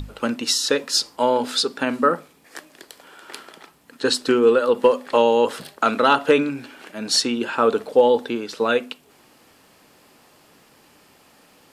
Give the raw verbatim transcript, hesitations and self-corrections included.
twenty-sixth of September. Just do a little bit of unwrapping and see how the quality is like.